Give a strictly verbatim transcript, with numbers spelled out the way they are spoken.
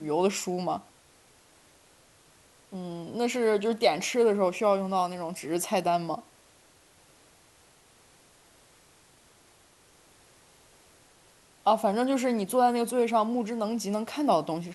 旅游的书吗？嗯，那是就是点吃的时候需要用到那种纸质菜单吗？啊，反正就是你坐在那个座位上，目之能及能看到的东西